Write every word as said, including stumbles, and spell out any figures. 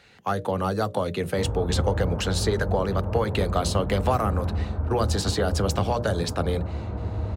Aikoinaan jakoikin Facebookissa kokemuksensa siitä, kun olivat poikien kanssa oikein varannut Ruotsissa sijaitsevasta hotellista, niin